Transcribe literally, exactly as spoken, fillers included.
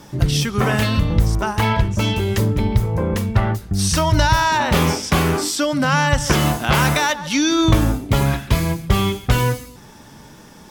like sugar and spice. So nice, so nice, I got you.